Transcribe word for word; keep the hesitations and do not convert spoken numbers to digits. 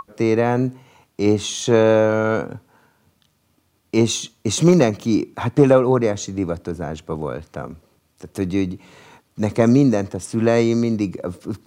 téren, és, és, és mindenki, hát például óriási divatozásban voltam. Tehát, hogy úgy, nekem mindent a szüleim mindig